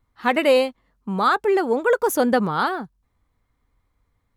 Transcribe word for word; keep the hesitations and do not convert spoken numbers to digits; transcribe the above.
அடடே, மாப்பிள்ளை உங்களுக்கும் சொந்தமா?